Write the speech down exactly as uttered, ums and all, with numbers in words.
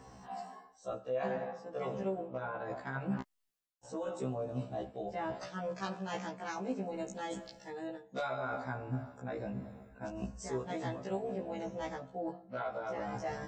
sọt té trụ bà để khăn suốt chỉ mùi nấm này bổ dạ khăn khăn này khăn cào mấy chỉ mùi nấm này khăn lên nè bà bà khăn này khăn khăn suốt này khăn trụ chỉ mùi nấm này khăn cua bà bà bà